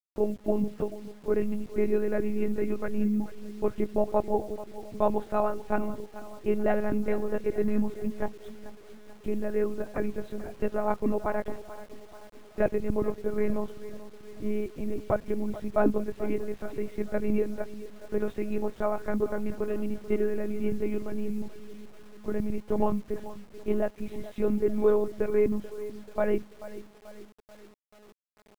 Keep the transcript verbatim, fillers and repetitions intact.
Un punto por el Ministerio de la Vivienda y Urbanismo, porque poco a poco vamos avanzando en la gran deuda que tenemos en casa, que es la deuda habitacional. De trabajo no para acá. Ya tenemos los terrenos eh, en el parque municipal donde se vienen esas seiscientas viviendas, pero seguimos trabajando también con el Ministerio de la Vivienda y Urbanismo, con el ministro Montes, en la adquisición de nuevos terrenos para ir